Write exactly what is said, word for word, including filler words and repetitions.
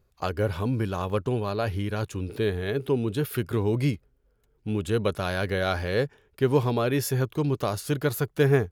اگر ہم ملاوٹوں والا ہیرا چنتے ہیں تو مجھے فکر ہوگی۔ مجھے بتایا گیا ہے کہ وہ ہماری صحت کو متاثر کر سکتے ہیں۔